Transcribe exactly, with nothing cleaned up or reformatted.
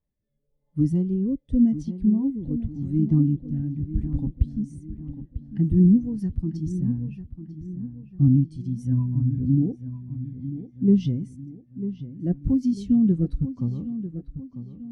vous allez automatiquement vous retrouver dans l'état le plus propice à de nouveaux apprentissages en utilisant le mot, le geste, la position de votre corps